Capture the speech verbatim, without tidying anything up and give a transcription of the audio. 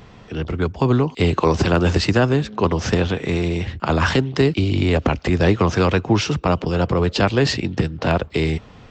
en el propio pueblo, eh, conocer las necesidades, conocer eh, a la gente y a partir de ahí conocer los recursos para poder aprovecharles e intentar eh,